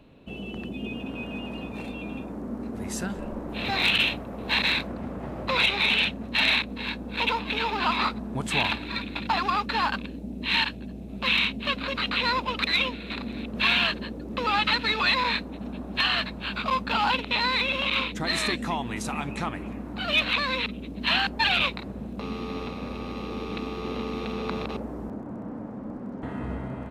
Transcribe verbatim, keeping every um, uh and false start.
Lisa? Please. I don't feel well. What's wrong? I woke up. It's like a terrible dream. Blood everywhere. Oh God, Harry. Try to stay calm, Lisa. I'm coming. Please, Harry.